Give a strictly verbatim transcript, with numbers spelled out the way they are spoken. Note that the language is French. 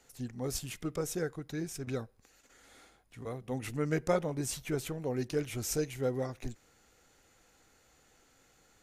Style, moi, si je peux passer à côté, c'est bien. Tu vois? Donc, je me mets pas dans des situations dans lesquelles je sais que je vais avoir quelque